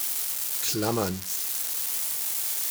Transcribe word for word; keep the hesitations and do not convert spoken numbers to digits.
Klammern.